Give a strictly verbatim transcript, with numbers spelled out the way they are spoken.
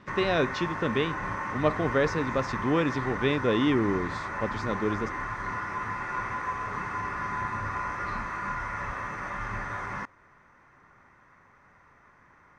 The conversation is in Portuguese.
tenha tido também uma conversa de bastidores envolvendo aí os patrocinadores da...